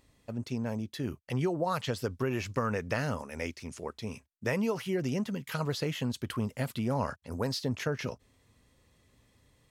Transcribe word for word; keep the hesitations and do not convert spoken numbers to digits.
seventeen ninety-two, and you'll watch as the British burn it down in eighteen fourteen. Then you'll hear the intimate conversations between F D R and Winston Churchill.